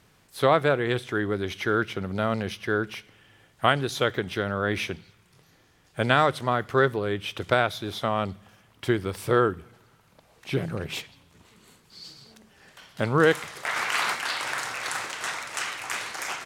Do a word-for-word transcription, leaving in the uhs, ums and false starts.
So I've had a history with this church and have known this church. I'm the second generation. And now it's my privilege to pass this on to the third generation. And Rick...